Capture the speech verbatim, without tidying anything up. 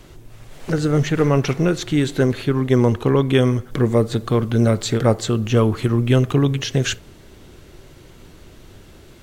Nazywam się Roman Czarnecki, jestem chirurgiem onkologiem, prowadzę koordynację pracy oddziału chirurgii onkologicznej w